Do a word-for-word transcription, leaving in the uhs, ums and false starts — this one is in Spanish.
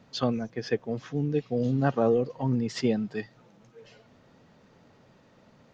Persona que se confunde con un narrador omnisciente.